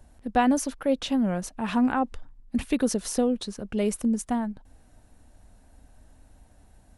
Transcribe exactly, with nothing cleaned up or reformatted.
The banners of great generals are hung up, and figures of soldiers are placed in the stand.